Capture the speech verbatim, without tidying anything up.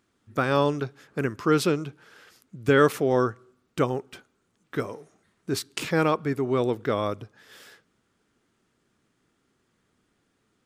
bound and imprisoned. Therefore, don't go. This cannot be the will of God.